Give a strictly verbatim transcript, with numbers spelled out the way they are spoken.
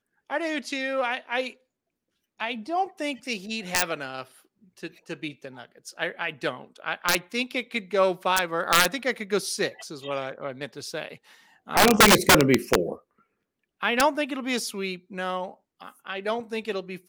I do too. I, I I don't think the Heat have enough to, to beat the Nuggets. I, I don't. I, I think it could go five or, or I think it could go six is what I, what I meant to say. Um, I don't think it's going to be four. I don't think it'll be a sweep. No, I don't think it'll be